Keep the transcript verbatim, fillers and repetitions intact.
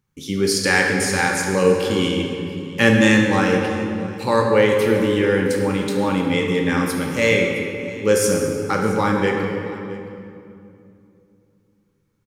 he was stacking sats low key, and then like partway through the year in twenty twenty made the announcement, hey, listen, I've been buying Bitcoin.